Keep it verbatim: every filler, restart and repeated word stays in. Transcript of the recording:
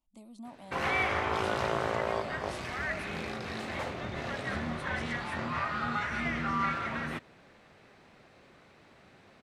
There was no end.